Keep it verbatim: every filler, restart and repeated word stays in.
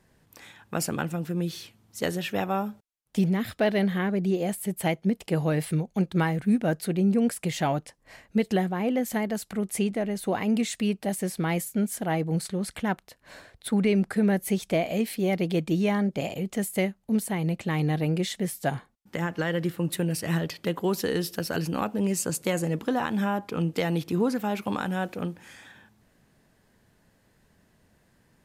was am Anfang für mich sehr, sehr schwer war. Die Nachbarin habe die erste Zeit mitgeholfen und mal rüber zu den Jungs geschaut. Mittlerweile sei das Prozedere so eingespielt, dass es meistens reibungslos klappt. Zudem kümmert sich der elfjährige Dejan, der Älteste, um seine kleineren Geschwister. Der hat leider die Funktion, dass er halt der Große ist, dass alles in Ordnung ist, dass der seine Brille anhat und der nicht die Hose falsch rum anhat. Und